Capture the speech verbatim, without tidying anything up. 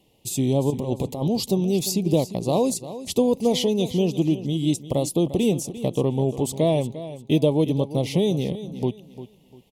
Я выбрал потому, что мне всегда казалось, что в отношениях между людьми есть простой принцип, который мы упускаем, и доводим отношения, будь